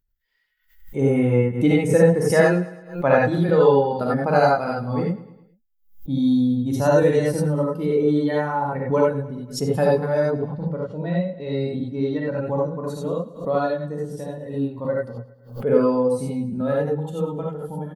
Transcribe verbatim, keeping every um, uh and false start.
Eh, tiene que ser especial para ti, pero también para, para el novio. Y quizás debería ser un olor que ella recuerde en ti. Si es alguna vez ocupaste un perfume eh, y que ella te recuerde por ese olor, probablemente ese sea el correcto. Pero si no eres de mucho ocupar perfume,